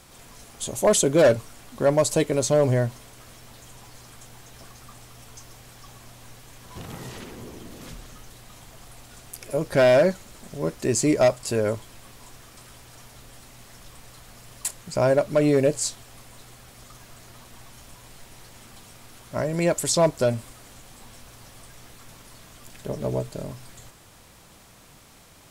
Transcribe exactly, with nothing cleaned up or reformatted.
So far so good. Grandma's taking us home here. Okay, what is he up to? He's eyeing up my units. Eyeing me up for something. Don't know what though.